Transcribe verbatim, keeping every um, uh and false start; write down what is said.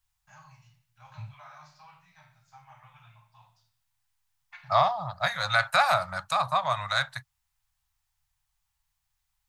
قوي دي، اللي هو كان بيقول عليها ستار دي، كانت بتتسمى الراجل النطاط. اه ايوه، لعبتها لعبتها طبعا ولعبت.